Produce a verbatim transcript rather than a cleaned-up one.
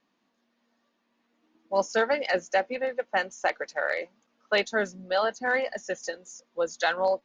While serving as Deputy Defense Secretary, Claytor's military assistant was General